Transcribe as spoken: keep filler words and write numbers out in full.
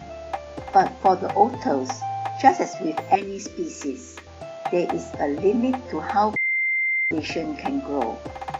But for the otters, just as with any species, there is a limit to how population can grow.